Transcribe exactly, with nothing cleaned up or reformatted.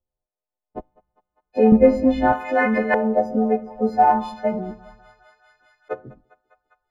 Den Wissenschaftlern gelang das nur mit großer Anstrengung.